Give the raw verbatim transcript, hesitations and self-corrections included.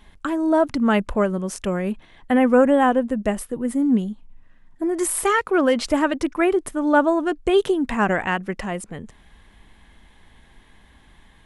I loved my poor little story, and I wrote it out of the best that was in me. And it is sacrilege to have it degraded to the level of a baking powder advertisement.